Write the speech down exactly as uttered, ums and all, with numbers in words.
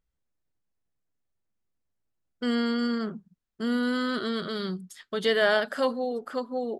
嗯嗯嗯嗯，我觉得客户客户